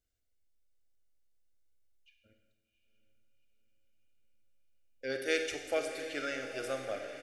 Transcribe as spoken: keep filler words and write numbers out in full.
Evet evet, çok fazla Türkiye'den yazan var.